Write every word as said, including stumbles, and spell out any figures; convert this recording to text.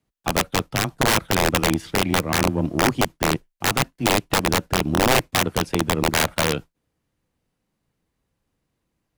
அவர்கள் தாக்குவார்கள் என்பதை இஸ்ரேலிய ராணுவம் ஊகித்து அதற்கு ஏற்ற விதத்தில் முன்னேற்பாடுகள் செய்திருந்தார்கள்.